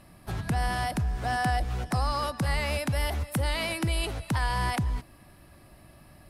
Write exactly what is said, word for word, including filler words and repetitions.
Right, right, oh baby, take me. I